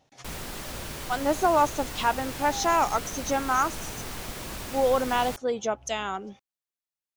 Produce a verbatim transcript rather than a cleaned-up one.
When there is a loss of cabin pressure, oxygen masks will automatically drop down.